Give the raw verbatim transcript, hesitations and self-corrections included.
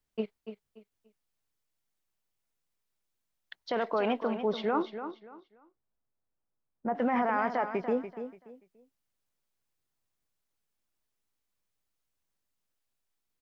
चलो कोई नहीं, तुम पूछ लो। मैं तुम्हें हराना चाहती थी।